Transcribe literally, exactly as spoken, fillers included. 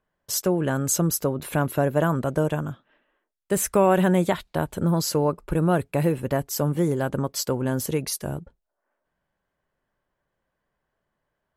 stolen som stod framför verandadörrarna. Det skar henne i hjärtat när hon såg på det mörka huvudet som vilade mot stolens ryggstöd.